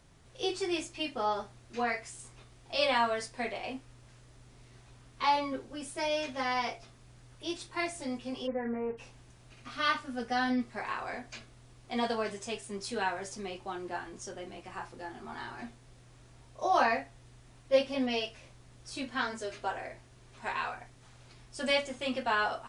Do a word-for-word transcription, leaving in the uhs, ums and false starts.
Each of these people works eight hours per day. And we say that each person can either make half of a gun per hour. In other words, it takes them two hours to make one gun, so they make a half a gun in one hour. Or they can make two pounds of butter per hour. So they have to think about